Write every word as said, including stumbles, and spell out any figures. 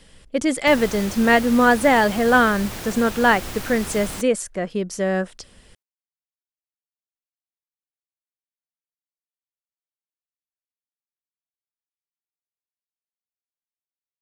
"It is evident Mademoiselle Hélène does not like the Princess Ziska," he observed.